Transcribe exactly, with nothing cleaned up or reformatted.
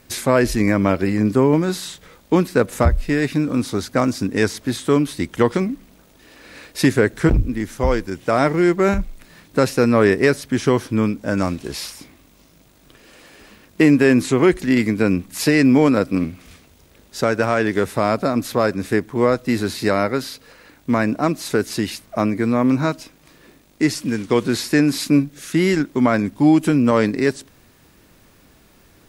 des Freisinger Mariendomes und der Pfarrkirchen unseres ganzen Erzbistums die Glocken. Sie verkünden die Freude darüber, dass der neue Erzbischof nun ernannt ist. In den zurückliegenden zehn Monaten, seit der Heilige Vater am zweiten Februar dieses Jahres meinen Amtsverzicht angenommen hat, ist in den Gottesdiensten viel um einen guten neuen Erzbischof